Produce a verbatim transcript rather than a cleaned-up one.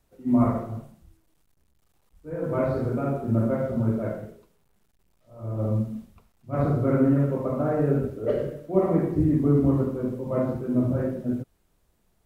і маркетинг. Це ваші видатки на першому етапі. Ваше звернення попадає в форми, ці ви можете побачити на сайті.